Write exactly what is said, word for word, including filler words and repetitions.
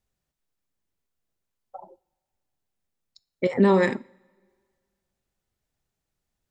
É, não, é.